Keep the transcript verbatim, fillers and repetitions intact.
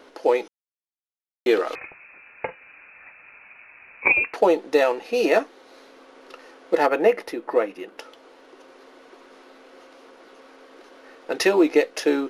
point zero. Point down here would have a negative gradient until we get to